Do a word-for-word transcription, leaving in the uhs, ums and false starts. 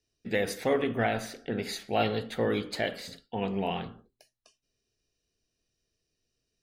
There's photographs and explanatory text online.